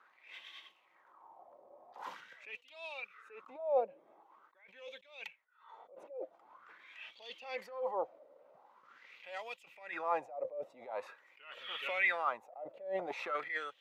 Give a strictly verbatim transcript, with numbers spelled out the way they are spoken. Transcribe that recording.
Safety on, safety on. Grab your other gun. Let's go. Playtime's over. Hey, I want some funny lines out of both of you guys. Funny lines. I'm carrying the show here.